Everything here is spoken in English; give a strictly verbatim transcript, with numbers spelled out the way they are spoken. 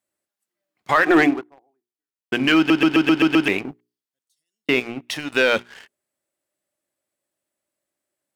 partnering with the new the, the, the, the, the, the, to the